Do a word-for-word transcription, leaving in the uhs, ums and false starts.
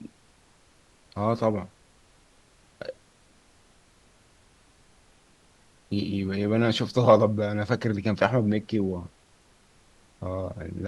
اه طبعا. ي- يبقى يبقى انا شفت غلط بقى، انا فاكر اللي كان في احمد مكي و... اه